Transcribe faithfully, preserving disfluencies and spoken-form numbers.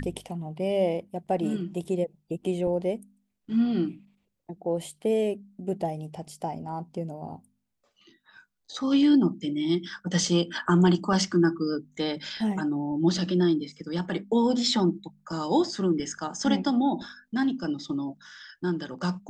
てきたので、やっぱうりん、できれば劇場でうん。こうして舞台に立ちたいなっていうのは。そういうのってね、私、あんまり詳しくなくって、はい。あの、申し訳ないんですけど、やっぱりオーディションとかをするんですか？そはい。れとも、何かのその、なんだろう、学